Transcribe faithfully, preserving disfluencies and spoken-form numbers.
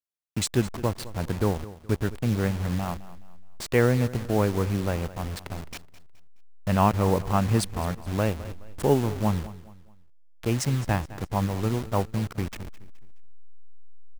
She stood close by the door, with her finger in her mouth, staring at the boy where he lay upon his couch. And Otto, upon his part, lay, full of wonder, gazing back upon the little elfin creature.